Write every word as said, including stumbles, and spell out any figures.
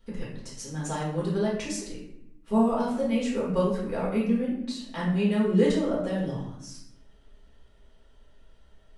If hypnotism, as I would of electricity, for of the nature of both we are ignorant, and we know little of their laws.